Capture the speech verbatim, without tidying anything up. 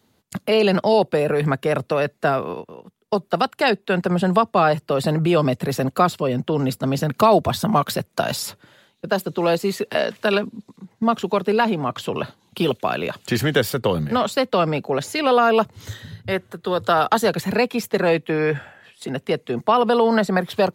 eilen O P-ryhmä kertoi, että ottavat käyttöön tämmöisen vapaaehtoisen biometrisen kasvojen tunnistamisen kaupassa maksettaessa. Ja tästä tulee siis äh, tälle maksukortin lähimaksulle kilpailija. Siis miten se toimii? No se toimii kuule sillä lailla, että tuota, asiakas rekisteröityy sinne tiettyyn palveluun, esimerkiksi